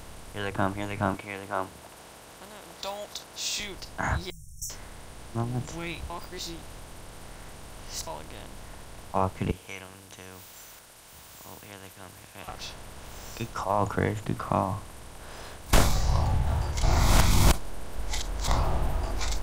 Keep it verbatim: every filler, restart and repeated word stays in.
Here they come, here they come, here they come. Don't shoot. Yes. No, wait, oh, crazy. Stall again. Oh, I could have hit him too. Oh, here they come. Here. Gosh. Good call, Chris. Good call.